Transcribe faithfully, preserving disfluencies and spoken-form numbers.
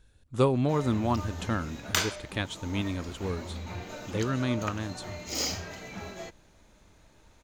Though more than one had turned, as if to catch the meaning of his words, they remained unanswered.